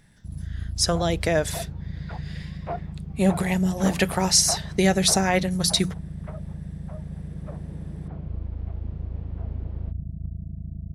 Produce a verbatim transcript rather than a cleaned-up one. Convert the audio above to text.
So, like, if, you know, Grandma lived across the other side and was too...